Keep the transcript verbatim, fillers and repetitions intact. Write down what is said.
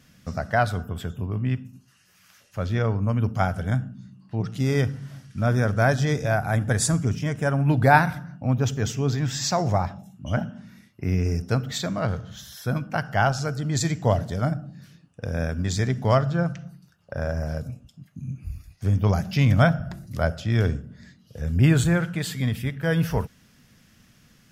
Santa Casa, pelo setor, eu me fazia o nome do padre, né? Porque, na verdade, a, a impressão que eu tinha é que era um lugar onde as pessoas iam se salvar, não é? E, tanto que se chama Santa Casa de Misericórdia, né? É, misericórdia é, vem do latim, não é? Latim é miser, que significa infortúnio.